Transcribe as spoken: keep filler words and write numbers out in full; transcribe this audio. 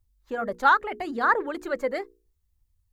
என்னோட சாக்லேட்டை யாரு ஒளிச்சு வச்சது?